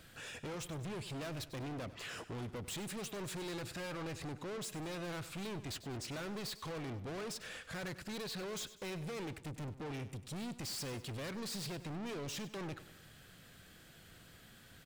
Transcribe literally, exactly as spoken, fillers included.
Έως το δύο χιλιάδες πενήντα. Ο υποψήφιος των φιλελευθέρων εθνικών στην έδρα Φλίν της Κουινσλάνδης, Colin Boyce, χαρακτήρισε ως ευέλικτη την πολιτική της κυβέρνησης για τη μείωση των εκπομπών